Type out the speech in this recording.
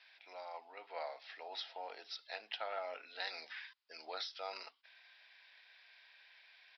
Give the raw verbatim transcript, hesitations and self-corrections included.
River flows for its entire length in western